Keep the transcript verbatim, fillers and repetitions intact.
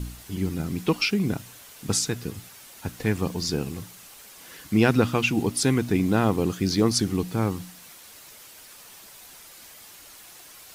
עליונה, מתוך שינה, בסתר, הטבע עוזר לו. מיד לאחר שהוא עוצם את עיניו על חזיון סבלותיו,